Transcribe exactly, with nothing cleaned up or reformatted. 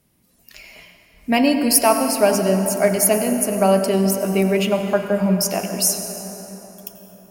Many Gustavus residents are descendants and relatives of the original Parker homesteaders.